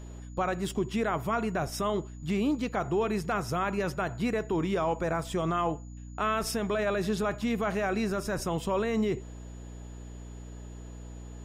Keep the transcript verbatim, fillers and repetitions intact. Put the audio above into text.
para discutir a validação de indicadores das áreas da diretoria operacional. A Assembleia Legislativa realiza a sessão solene